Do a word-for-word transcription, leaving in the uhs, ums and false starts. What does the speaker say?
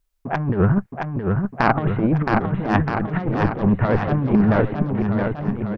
ăn nữa, ăn nữa, à bác sĩ vừa nhà hai vợ chồng thợ săn điện lợi, săn điện lợi.